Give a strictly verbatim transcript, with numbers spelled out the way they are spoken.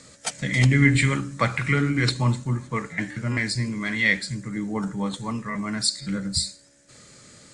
The individual particularly responsible for antagonizing maniacs into revolt was one Romanus Scallerus.